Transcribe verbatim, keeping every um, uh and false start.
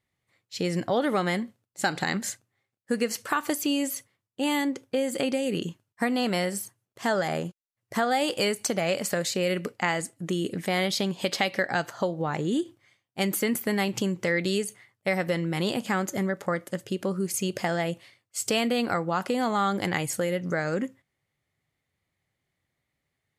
She is an older woman, sometimes, who gives prophecies and is a deity. Her name is Pele. Pele is today associated as the vanishing hitchhiker of Hawaii, and since the nineteen thirties, there have been many accounts and reports of people who see Pele standing or walking along an isolated road.